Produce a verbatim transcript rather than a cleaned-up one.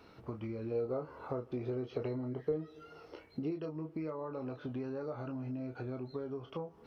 को दिया जाएगा हर तीसरे छठे मंथ पे। जी डब्ल्यू पी अवार्ड अलग से दिया जाएगा हर महीने एक हजार रुपये दोस्तों।